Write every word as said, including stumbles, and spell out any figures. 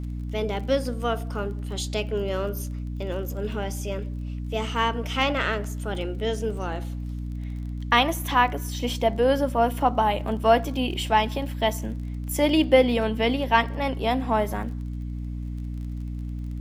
Wenn der böse Wolf kommt, verstecken wir uns in unseren Häuschen. Wir haben keine Angst vor dem bösen Wolf. Eines Tages schlich der böse Wolf vorbei und wollte die Schweinchen fressen. Zilli, Billi und Willi rannten in ihren Häusern.